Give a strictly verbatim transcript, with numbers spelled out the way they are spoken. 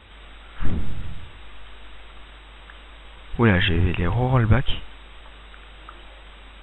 Oula, j'ai les rollbacks.